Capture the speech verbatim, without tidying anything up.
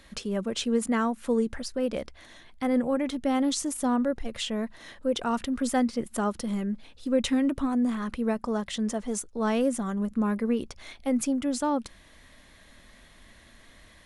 of which he was now fully persuaded, and in order to banish the somber picture which often presented itself to him, he returned upon the happy recollections of his liaison with Marguerite, and seemed resolved